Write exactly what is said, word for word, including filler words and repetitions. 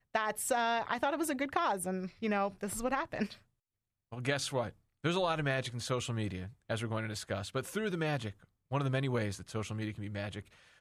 that's, uh, I thought it was a good cause. And, you know, this is what happened. Well, guess what? There's a lot of magic in social media, as we're going to discuss. But through the magic, one of the many ways that social media can be magic,